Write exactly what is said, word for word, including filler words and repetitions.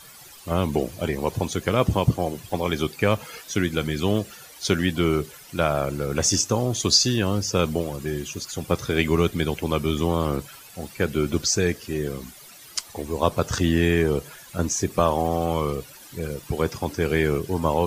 Hein, bon, allez, on va prendre ce cas-là, après, après on prendra les autres cas, celui de la maison, celui de la, l'assistance aussi, hein, ça, bon, des choses qui sont pas très rigolotes, mais dont on a besoin euh, en cas de, d'obsèques et euh, qu'on veut rapatrier euh, un de ses parents euh, euh, pour être enterré euh, au Maroc.